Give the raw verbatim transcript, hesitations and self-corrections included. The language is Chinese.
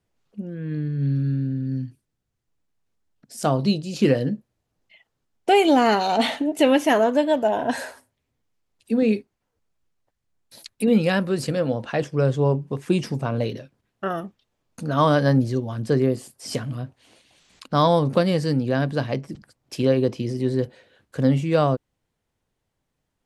嗯，扫地机器人，对啦，你怎么想到这个的？因为因为你刚才不是前面我排除了说不非厨房类的，嗯，然后呢，那你就往这些想啊。然后关键是你刚才不是还提提了一个提示，就是可能需要